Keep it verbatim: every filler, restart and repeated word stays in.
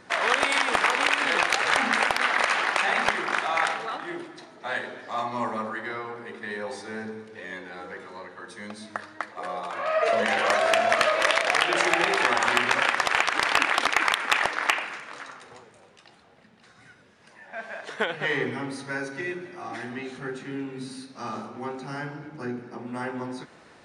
Thank you. Uh, you. Hi, I'm uh, Rodrigo, aka El Cid, and uh, making a lot of cartoons. Uh, Hey, I'm Spaz Kid. Uh, I made cartoons uh, one time, like um, nine months ago.